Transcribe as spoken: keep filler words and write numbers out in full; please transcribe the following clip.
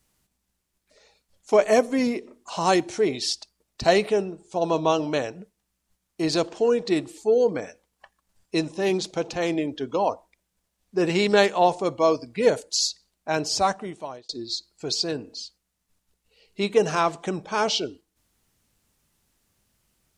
For every high priest taken from among men is appointed for men in things pertaining to God, that he may offer both gifts and sacrifices for sins. He can have compassion